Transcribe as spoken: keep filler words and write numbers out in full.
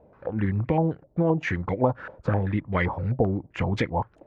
聯邦安全局咧就係列為恐怖組織喎。